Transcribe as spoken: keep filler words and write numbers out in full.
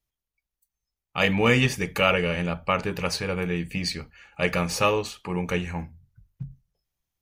Hay muelles de carga en la parte trasera del edificio, alcanzados por un callejón.